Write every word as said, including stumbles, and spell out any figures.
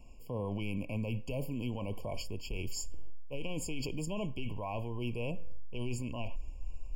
for a win, and they definitely want to crush the Chiefs. They don't see each other. There's not a big rivalry there. There isn't like